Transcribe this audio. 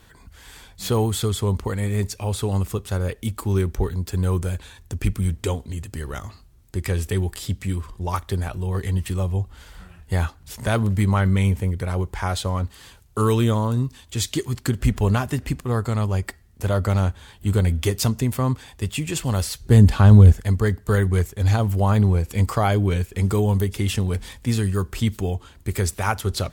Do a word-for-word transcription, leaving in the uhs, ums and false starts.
So, so, so important. And it's also on the flip side of that, equally important to know that the people you don't need to be around, because they will keep you locked in that lower energy level. Yeah, so that would be my main thing that I would pass on early on. Just get with good people, not that people are going to like, that are going to, you're going to get something from, that you just want to spend time with and break bread with and have wine with and cry with and go on vacation with. These are your people, because that's what's up.